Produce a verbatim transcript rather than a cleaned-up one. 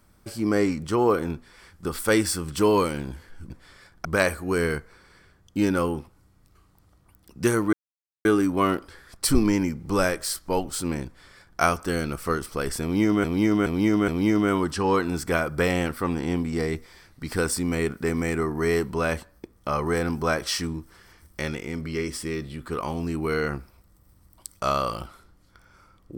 He made Jordan the face of Jordan back where, you know, there really weren't too many black spokesmen out there in the first place. And when you remember, when you remember, when you remember, when you remember Jordans got banned from the N B A because he made they made a red black, uh, red and black shoe, and the N B A said you could only wear uh,